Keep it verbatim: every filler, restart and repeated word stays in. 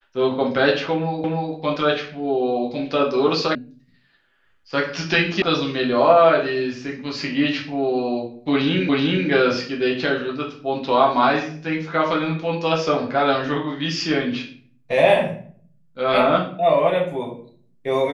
Tu compete como, como contra, tipo, o computador, só, só que tu tem que ir nos melhores, tem que conseguir, tipo, coring- coringas, que daí te ajuda a tu pontuar mais e tu tem que ficar fazendo pontuação. Cara, é um jogo viciante. É? Ah, Aham. da hora, pô. Eu,